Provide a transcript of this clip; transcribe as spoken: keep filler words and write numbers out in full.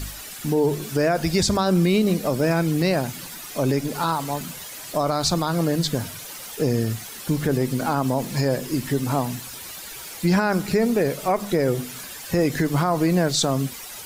må være, det giver så meget mening at være nær og lægge en arm om. Og der er så mange mennesker, øh, du kan lægge en arm om her i København. Vi har en kæmpe opgave her i København Vineyard, som